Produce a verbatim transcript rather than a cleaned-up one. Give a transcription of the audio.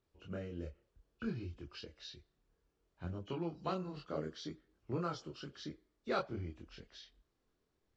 meille pyhitykseksi. Hän on tullut vanhurskaudeksi, lunastukseksi ja pyhitykseksi.